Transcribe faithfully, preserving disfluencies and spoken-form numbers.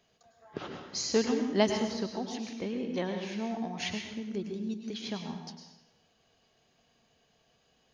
Selon la source consultée, les régions ont chacune des limites différentes.